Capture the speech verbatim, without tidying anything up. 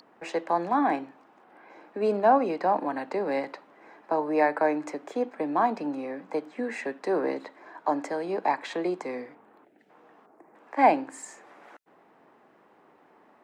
online. We know you don't want to do it, but we are going to keep reminding you that you should do it until you actually do. Thanks.